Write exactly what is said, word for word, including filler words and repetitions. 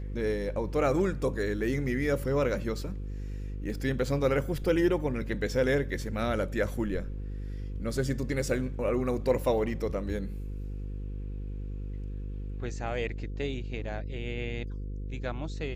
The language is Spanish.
de autor adulto que leí en mi vida fue Vargas Llosa, y estoy empezando a leer justo el libro con el que empecé a leer, que se llamaba La tía Julia. No sé si tú tienes algún, algún autor favorito también. Pues a ver, ¿qué te dijera? Eh, digamos, eh,